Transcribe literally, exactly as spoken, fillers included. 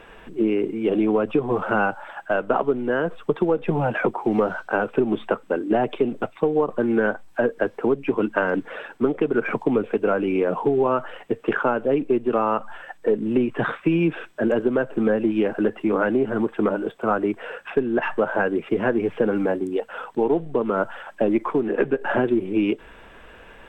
يعني يواجهها بعض الناس وتواجهها الحكومة في المستقبل. لكن أتصور أن التوجه الآن من قبل الحكومة الفيدرالية هو اتخاذ أي إجراء لتخفيف الأزمات المالية التي يعانيها المجتمع الأسترالي في اللحظة هذه في هذه السنة المالية، وربما يكون عبء هذه